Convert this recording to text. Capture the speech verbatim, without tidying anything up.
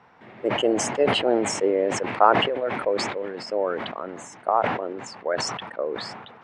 The constituency is a popular coastal resort on Scotland's west coast.